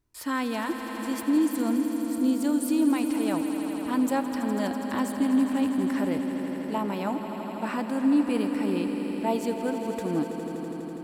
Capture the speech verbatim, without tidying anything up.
शाहया जिस्नि जुन स्निजौ जि मायथाइयाव पान्जाब थांनो आजमेरनिफ्राय ओंखारो, लामायाव बाहादुरनि बेरेखायै रायजोफोर बुथुमो।